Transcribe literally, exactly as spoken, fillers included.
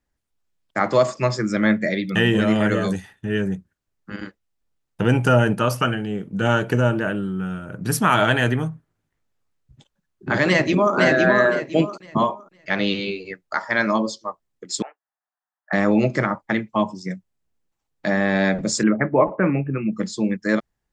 بتاعت وقفة ناصية زمان تقريبا، هي الأغنية دي اه حلوة هي أوي. دي هي دي. مم. طب انت انت اصلا يعني ده كده ال- ال- بتسمع اغاني قديمه؟ أغاني قديمة آه ممكن اه يعني أحيانا اه بسمع كلثوم، آه وممكن عبد الحليم حافظ يعني. آه بس اللي بحبه أكتر ممكن أم كلثوم. أنت إيه رأيك؟